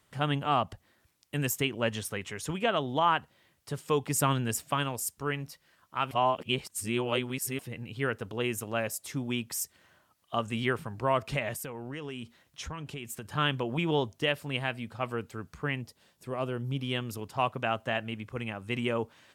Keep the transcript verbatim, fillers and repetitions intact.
coming up in the state legislature. So we got a lot to focus on in this final sprint. Here at the Blaze the last two weeks of the year from broadcast, so it really truncates the time, but we will definitely have you covered through print, through other mediums. We'll talk about that, maybe putting out video.